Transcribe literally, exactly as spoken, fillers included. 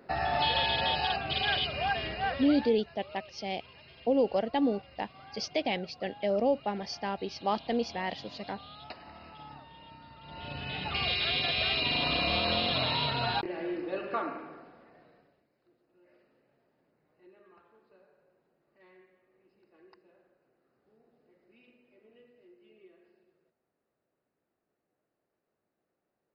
Nüüd üritatakse olukorda muuta, sest tegemist on Euroopa mastaabis vaatamisväärsusega.